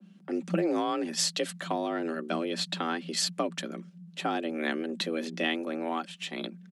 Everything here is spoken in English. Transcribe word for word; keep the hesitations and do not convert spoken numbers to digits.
And putting on his stiff collar and rebellious tie, he spoke to them, chiding them into his dangling watch chain.